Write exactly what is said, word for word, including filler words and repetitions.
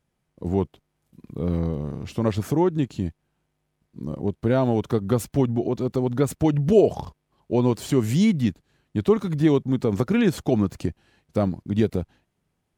вот, э, что наши сродники, вот прямо вот как Господь, вот это вот Господь Бог, Он вот все видит, не только где вот мы там закрылись в комнатке, там где-то,